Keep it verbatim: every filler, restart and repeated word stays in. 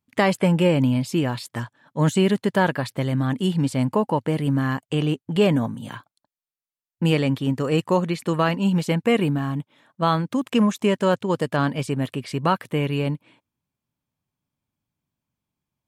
Yksittäisten geenien sijasta on siirrytty tarkastelemaan ihmisen koko perimää eli genomia. Mielenkiinto ei kohdistu vain ihmisen perimään, vaan tutkimustietoa tuotetaan esimerkiksi bakteerien